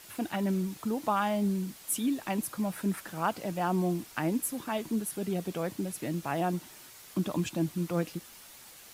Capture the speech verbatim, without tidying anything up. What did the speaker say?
von einem globalen Ziel eins Komma fünf Grad Erwärmung einzuhalten. Das würde ja bedeuten, dass wir in Bayern unter Umständen deutlich